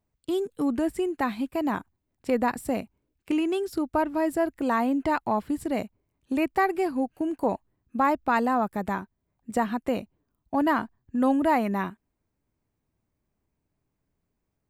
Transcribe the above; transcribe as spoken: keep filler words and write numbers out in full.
ᱤᱧ ᱩᱫᱟᱹᱥᱤᱧ ᱛᱟᱦᱮᱸ ᱠᱟᱱᱟ ᱪᱮᱫᱟᱜ ᱥᱮ ᱠᱞᱤᱱᱤᱝ ᱥᱩᱯᱟᱨᱵᱷᱟᱭᱡᱟᱨ ᱠᱞᱟᱭᱮᱱᱴ ᱟᱜ ᱚᱯᱷᱤᱥ ᱨᱮ ᱞᱮᱛᱟᱲᱜᱮ ᱦᱩᱠᱩᱢ ᱠᱚ ᱵᱟᱭ ᱯᱟᱞᱟᱣ ᱟᱠᱟᱫᱟ ᱡᱟᱦᱟᱸᱛᱮ ᱚᱱᱟ ᱱᱳᱝᱨᱟ ᱮᱱᱟ ᱾